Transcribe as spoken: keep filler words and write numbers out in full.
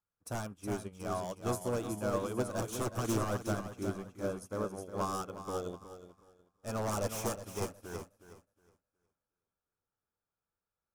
time choosing, y'all. Just to let you know, it was actually a pretty hard time choosing because there was a lot of gold and a lot of shit to get through.